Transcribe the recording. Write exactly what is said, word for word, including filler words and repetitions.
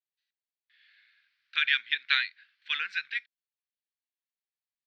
Thời điểm hiện tại, phần lớn diện tích